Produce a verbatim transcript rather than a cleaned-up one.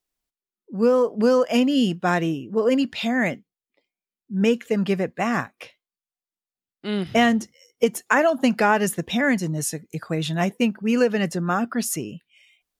will, will anybody, will any parent make them give it back? Mm. And it's, I don't think God is the parent in this equation. I think we live in a democracy,